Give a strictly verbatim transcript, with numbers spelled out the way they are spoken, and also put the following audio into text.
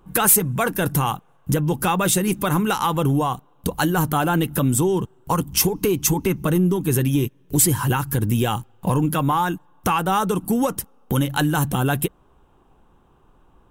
मक्का से बढ़कर था। जब वो काबा शरीफ पर हमला आवर हुआ तो अल्लाह ताला ने कमजोर और छोटे छोटे परिंदों के जरिए उसे हलाक कर दिया और उनका माल, तादाद और कुव्वत उन्हें अल्लाह ताला के